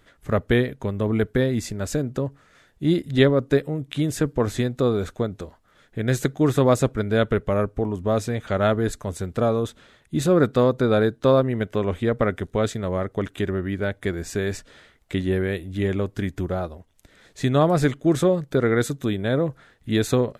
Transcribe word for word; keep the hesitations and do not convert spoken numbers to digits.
Frappé con doble P y sin acento, y llévate un quince por ciento de descuento. En este curso vas a aprender a preparar polos base, jarabes, concentrados y sobre todo te daré toda mi metodología para que puedas innovar cualquier bebida que desees que lleve hielo triturado. Si no amas el curso, te regreso tu dinero y eso